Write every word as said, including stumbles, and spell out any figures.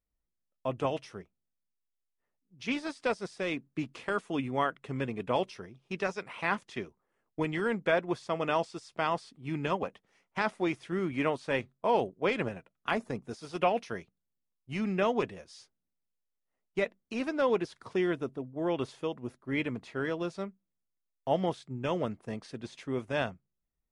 adultery. Jesus doesn't say, be careful you aren't committing adultery. He doesn't have to. When you're in bed with someone else's spouse, you know it. Halfway through, you don't say, oh, wait a minute, I think this is adultery. You know it is. Yet, even though it is clear that the world is filled with greed and materialism, almost no one thinks it is true of them.